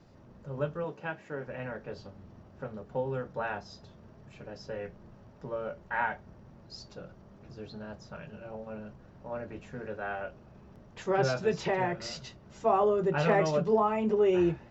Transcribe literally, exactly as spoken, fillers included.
The liberal capture of anarchism from the polar blast, should I say, blast, because there's an at sign, and I don't want to. I want to be true to that. Trust the text. Follow the text blindly.